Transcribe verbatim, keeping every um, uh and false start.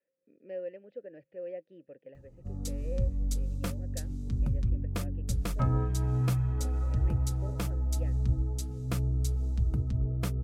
Me duele mucho que no esté hoy aquí, porque las veces que ustedes eh, vinieron acá, ella siempre estaba aquí con nosotros. Es un equipo familiar.